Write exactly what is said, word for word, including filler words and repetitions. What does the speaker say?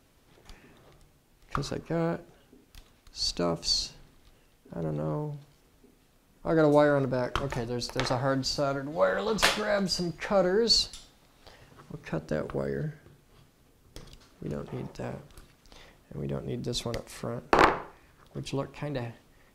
Because I got stuffs. I don't know. I got a wire on the back. Okay, there's there's a hard soldered wire. Let's grab some cutters. We'll cut that wire. We don't need that. And we don't need this one up front, which look kind of